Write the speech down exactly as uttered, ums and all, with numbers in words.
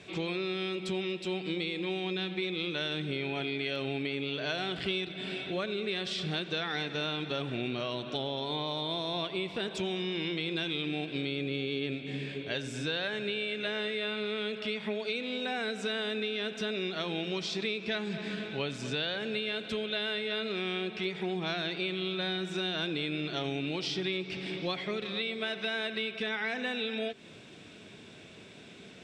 كنتم تؤمنون بالله واليوم الآخر وليشهد عذابهما طائفة من المؤمنين الزاني لا ينكح إلا زانية أو مشركة والزانية لا ينكحها إلا زان أو مشرك وحرم ذلك على المؤمنين.